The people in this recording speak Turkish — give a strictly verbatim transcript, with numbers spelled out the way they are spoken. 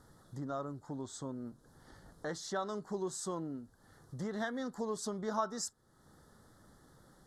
dinarın kulusun, eşyanın kulusun, dirhemin kulusun. Bir hadis